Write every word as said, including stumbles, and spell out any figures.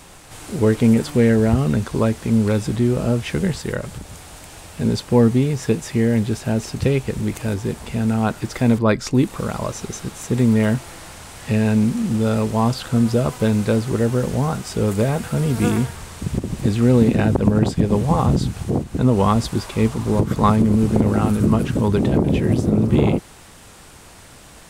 working its way around and collecting residue of sugar syrup. And this poor bee sits here and just has to take it because it cannot, it's kind of like sleep paralysis. It's sitting there and the wasp comes up and does whatever it wants. So that honeybee is really at the mercy of the wasp, and the wasp is capable of flying and moving around in much colder temperatures than the bee.